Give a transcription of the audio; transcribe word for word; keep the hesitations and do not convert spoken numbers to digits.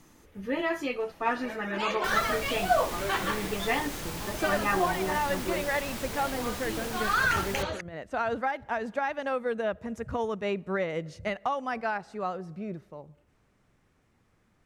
Wyraz jego twarzy znamionował okrucieństwo. Niebierańcy zasłaniało mu So I was right, I was driving over the Pensacola Bay Bridge, and oh my gosh, you all, it was beautiful.